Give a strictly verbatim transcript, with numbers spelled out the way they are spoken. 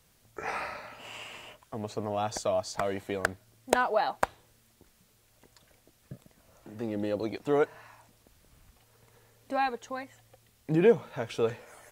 Almost on the last sauce. How are you feeling? Not well. You think you'll be able to get through it? Do I have a choice? You do, actually.